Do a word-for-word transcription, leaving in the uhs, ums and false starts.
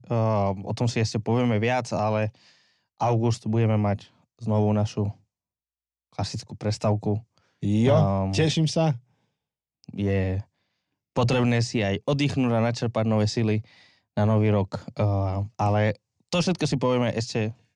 Uh, o tom si ešte povieme viac, ale august budeme mať znovu našu klasickú prestávku. Jo, um, teším sa. Je potrebné si aj oddychnúť a načerpať nové sily na nový rok. Uh, ale to všetko si povieme ešte